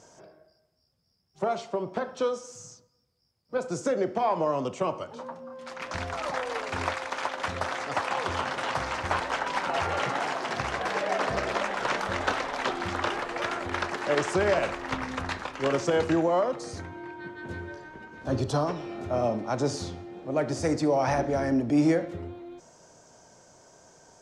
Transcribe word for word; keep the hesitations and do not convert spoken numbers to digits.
Fresh from pictures, Mister Sidney Palmer on the trumpet. Hey, Sid, you want to say a few words? Thank you, Tom. Um, I just would like to say to you all how happy I am to be here.